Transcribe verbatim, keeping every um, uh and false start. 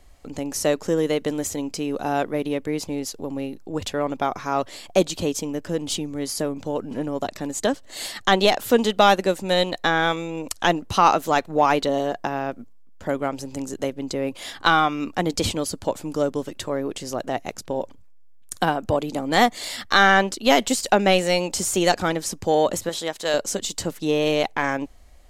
and things. So clearly they've been listening to uh, Radio Brews News when we witter on about how educating the consumer is so important and all that kind of stuff. And yet funded by the government um, and part of like wider uh, programs and things that they've been doing. Um, an additional support from Global Victoria, which is like their export Uh, body down there. And yeah, just amazing to see that kind of support, especially after such a tough year. And